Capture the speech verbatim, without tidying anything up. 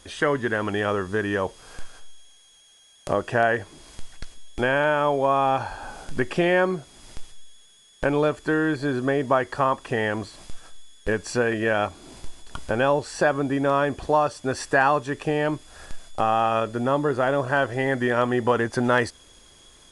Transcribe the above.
showed you them in the other video. Okay, now uh, the cam and lifters is made by Comp Cams. It's a uh, an L seventy-nine plus nostalgia cam. Uh, the numbers I don't have handy on me, but it's a nice